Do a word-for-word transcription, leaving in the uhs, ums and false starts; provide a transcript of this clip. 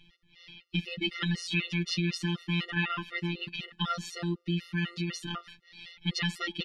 If you become a stranger to yourself, then I offer that you can also befriend yourself. And just like